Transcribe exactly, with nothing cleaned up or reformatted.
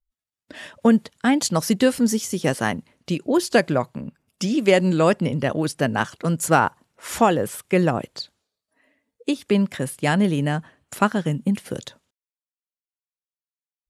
Und eins noch, Sie dürfen sich sicher sein, die Osterglocken, die werden läuten in der Osternacht, und zwar volles Geläut. Ich bin Christiane Lehner, Pfarrerin in Fürth.